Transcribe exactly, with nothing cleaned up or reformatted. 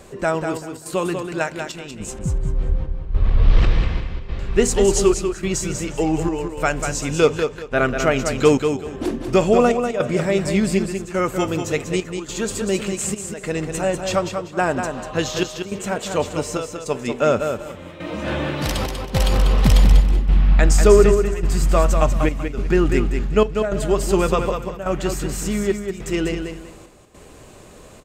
down with solid black chains. This also increases the overall fantasy look that I'm trying to go for. The whole idea behind using this terraforming technique was just to make it seem like an entire chunk of land has just detached off the surface of the earth. And so it is to start upgrading the building. No plans whatsoever, but now just some serious detailing